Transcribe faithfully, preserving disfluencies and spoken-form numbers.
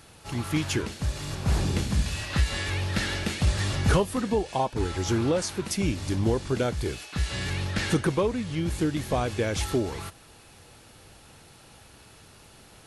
feature. Comfortable operators are less fatigued and more productive. The Kubota U thirty-five dash four